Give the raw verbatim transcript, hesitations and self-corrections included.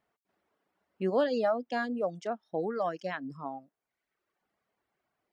如果你有一間用咗好耐嘅銀行